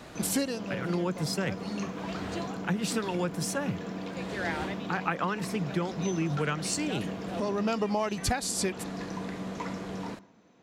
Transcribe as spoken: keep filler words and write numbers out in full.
fit in. I don't know what to say. I just don't know what to say. Figure out. I, mean, I, I honestly don't believe what I'm seeing. Well, remember, Marty tests it